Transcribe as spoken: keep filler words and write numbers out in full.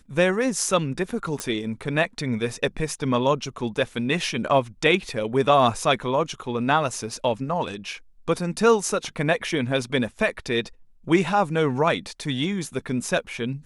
There is some difficulty in connecting this epistemological definition of data with our psychological analysis of knowledge, but until such a connection has been effected, we have no right to use the conception